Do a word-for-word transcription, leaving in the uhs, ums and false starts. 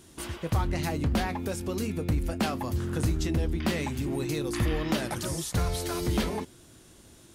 If I could have you back, best believe it'd be forever. Cause each and every day you will hear those four letters. I don't stop, stop, yo.